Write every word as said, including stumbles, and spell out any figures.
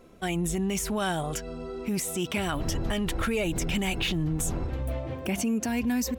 minds in this world who seek out and create connections. Getting diagnosed with